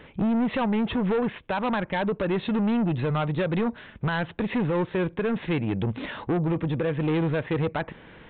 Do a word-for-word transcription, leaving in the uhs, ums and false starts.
e inicialmente o voo estava marcado para este domingo, dezenove de abril, mas precisou ser transferido. O grupo de brasileiros a ser repatriado